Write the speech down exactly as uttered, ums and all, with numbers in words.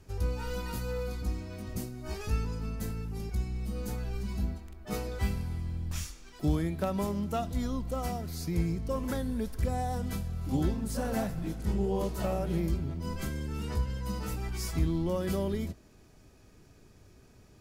Kuinka monta iltaa siitä on mennytkään, kun sä lähdit luotani. Silloin oli